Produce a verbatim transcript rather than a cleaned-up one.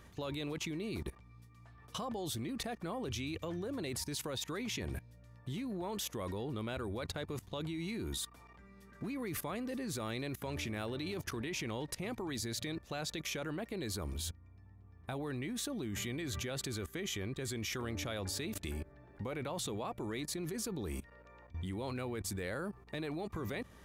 Plug in what you need. Hubble's new technology eliminates this frustration. You won't struggle no matter what type of plug you use. We refined the design and functionality of traditional tamper-resistant plastic shutter mechanisms. Our new solution is just as efficient as ensuring child safety, but it also operates invisibly. You won't know it's there, and it won't prevent